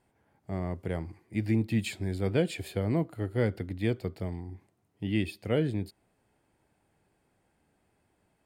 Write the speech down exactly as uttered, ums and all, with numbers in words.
а, прям идентичные задачи, все равно какая-то где-то там есть разница.